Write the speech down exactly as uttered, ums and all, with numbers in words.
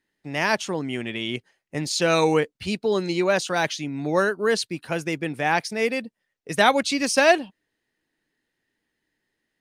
natural immunity. And so people in the U S are actually more at risk because they've been vaccinated. Is that what she just said?